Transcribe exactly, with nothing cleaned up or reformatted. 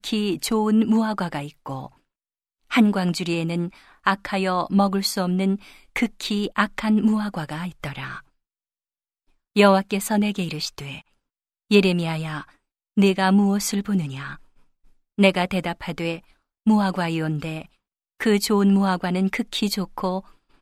지극히 좋은 무화과가 있고 한 광주리에는 악하여 먹을 수 없는 극히 악한 무화과가 있더라. 여호와께서 내게 이르시되 예레미야야 네가 무엇을 보느냐? 내가 대답하되 무화과이온데 그 좋은 무화과는 극히 좋고